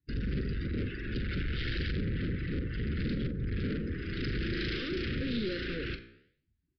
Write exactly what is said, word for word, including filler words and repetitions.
Он приехал.